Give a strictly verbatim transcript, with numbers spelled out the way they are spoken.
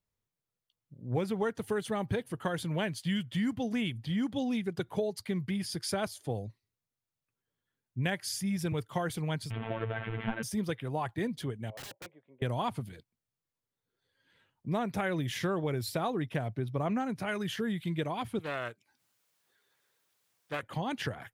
Was it worth the first round pick for Carson Wentz? Do you do you believe do you believe that the Colts can be successful next season with Carson Wentz as the quarterback? It kind of seems like you're locked into it now. I don't think you can get off of it. I'm not entirely sure what his salary cap is, but I'm not entirely sure you can get off of that that contract.